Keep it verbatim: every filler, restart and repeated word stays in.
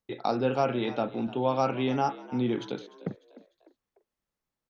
aldergarri eta puntuagarriena nire ustez.